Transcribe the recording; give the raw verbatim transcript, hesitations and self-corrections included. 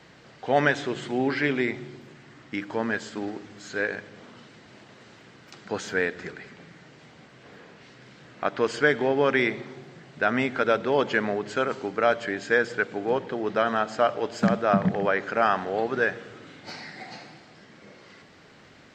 kome su služili i kome su se posvetili. A to sve govori da mi kada dođemo u crkvu, braćo i sestre, pogotovo danas od sada ovaj hram ovde,